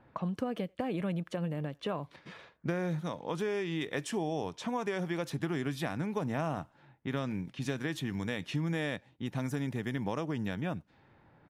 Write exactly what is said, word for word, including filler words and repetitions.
검토하겠다 이런 입장을 내놨죠. 네, 어제 이 애초 청와대와 협의가 제대로 이루어지지 않은 거냐 이런 기자들의 질문에 김은혜 이 당선인 대변인 뭐라고 했냐면